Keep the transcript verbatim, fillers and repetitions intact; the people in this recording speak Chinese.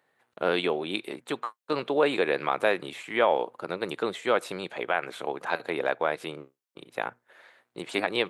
呃，有一就更多一个人嘛，在你需要可能跟你更需要亲密陪伴的时候，他可以来关心你一下。你平常你也